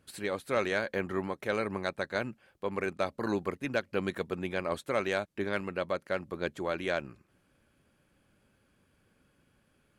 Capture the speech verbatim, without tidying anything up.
Menteri Australia Andrew McKellar mengatakan pemerintah perlu bertindak demi kepentingan Australia dengan mendapatkan pengecualian.